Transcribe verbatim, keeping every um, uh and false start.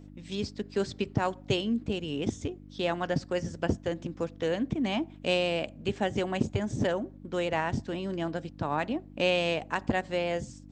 visto que o hospital tem interesse, que é uma das coisas bastante importantes, né, é, de fazer uma extensão do Erasto em União da Vitória, é, através